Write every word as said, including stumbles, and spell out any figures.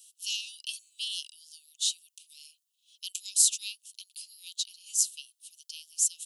Thou in me, O Lord, she would pray, and draw strength and courage at his feet for the daily suffering.